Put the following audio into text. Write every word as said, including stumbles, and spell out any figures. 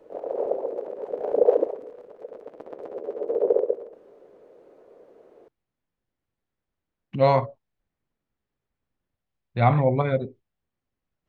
اه يا عم والله يا ريت.